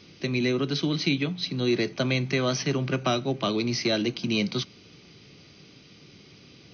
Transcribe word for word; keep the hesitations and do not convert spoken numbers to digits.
de mil euros de su bolsillo, sino directamente va a ser un prepago o pago inicial de quinientos